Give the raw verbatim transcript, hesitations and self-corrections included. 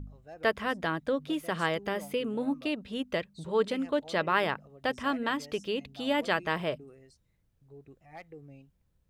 तथा दांतों की सहायता से मुंह के भीतर भोजन को चबाया तथा मैस्टिकेट किया जाता है।